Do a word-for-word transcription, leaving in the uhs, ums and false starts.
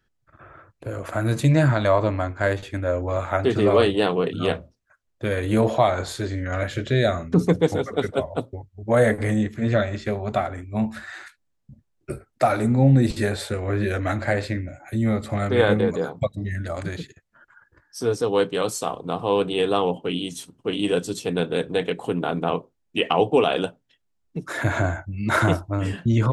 对，反正今天还聊得蛮开心的，我还对对，知道了，我也一样，我也一样。对，优化的事情原来是这样子的，我不知道，我我也给你分享一些我打零工打零工的一些事，我也蛮开心的，因为我从来对啊，没跟对啊，对啊，跟别人聊这些。是是，我也比较少，然后你也让我回忆出回忆了之前的那那个困难，然后也熬过来了。那嗯，以后